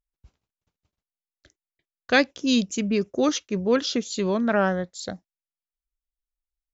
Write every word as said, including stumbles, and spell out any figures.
какие тебе кошки больше всего нравятся